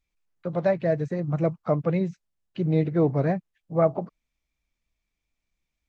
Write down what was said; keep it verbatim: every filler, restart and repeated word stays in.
तो पता है क्या है, जैसे मतलब कंपनीज की नीड के ऊपर है, वो आपको